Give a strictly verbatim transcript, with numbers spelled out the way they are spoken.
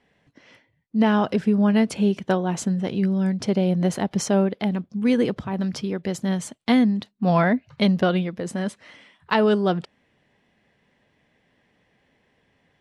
Now, if you want to take the lessons that you learned today in this episode and really apply them to your business and more in building your business, I would love to